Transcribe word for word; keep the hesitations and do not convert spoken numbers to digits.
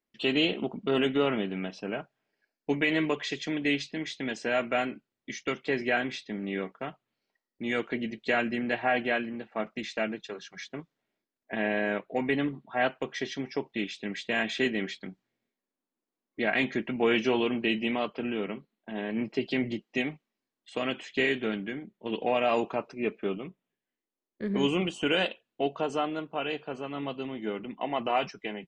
Türkiye'de bu- böyle görmedim mesela. Bu benim bakış açımı değiştirmişti mesela. Ben üç dört kez gelmiştim New York'a. New York'a gidip geldiğimde her geldiğimde farklı işlerde çalışmıştım. Ee, o benim hayat bakış açımı çok değiştirmişti. Yani şey demiştim. Ya en kötü boyacı olurum dediğimi hatırlıyorum. Ee, nitekim gittim. Sonra Türkiye'ye döndüm. O, o ara avukatlık yapıyordum. Hı Ve hı. uzun bir süre o kazandığım parayı kazanamadığımı gördüm. Ama daha çok emek